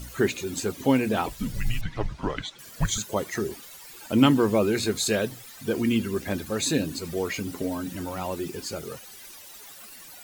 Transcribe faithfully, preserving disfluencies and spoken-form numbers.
Christians have pointed out that we need to come to Christ, which is quite true. A number of others have said that we need to repent of our sins, abortion, porn, immorality, et cetera.